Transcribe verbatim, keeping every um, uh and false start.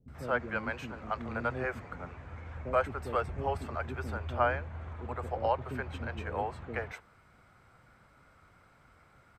zeigt, wie wir Menschen in anderen Ländern helfen können. Beispielsweise Posts von Aktivistinnen teilen oder vor Ort befindlichen N G Os Geld spenden.